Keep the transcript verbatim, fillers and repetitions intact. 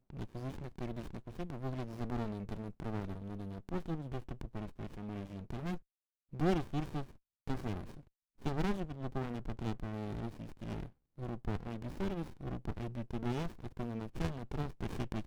Юридичних осіб у вигляді заборони інтернет-провайдером надання послуг з доступу користувача мережі інтернет до ресурсів та сервісів. Це мережі підготовлені потрапили російські групи ай ді Service, групи ай ді Ті Ді Еф, активне навчання, Trust та Кіпіч